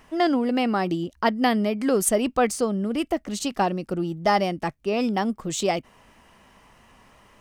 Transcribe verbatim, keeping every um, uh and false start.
ಮಣ್ಣನ್ ಉಳ್ಮೆ ಮಾಡಿ ಅದ್ನ ನೆಡ್ಲು ಸರಿಪಡ್ಸೋ ನುರಿತ ಕೃಷಿ ಕಾರ್ಮಿಕರು ಇದ್ದಾರೆ ಅಂತ ಕೇಳ್ ನಂಗ್ ಖುಷಿ ಆಯ್ತು.